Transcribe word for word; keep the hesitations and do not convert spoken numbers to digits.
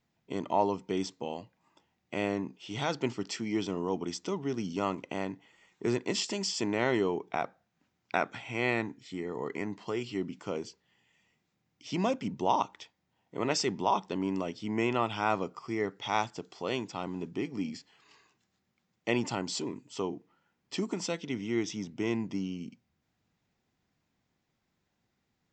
in all of baseball. And he has been for two years in a row, but he's still really young. And there's an interesting scenario at at hand here, or in play here, because he might be blocked. And when I say blocked, I mean like he may not have a clear path to playing time in the big leagues anytime soon. So two consecutive years he's been the